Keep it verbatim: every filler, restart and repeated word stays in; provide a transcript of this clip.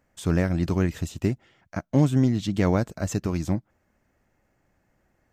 solaire, l'hydroélectricité, à onze mille gigawatts à cet horizon.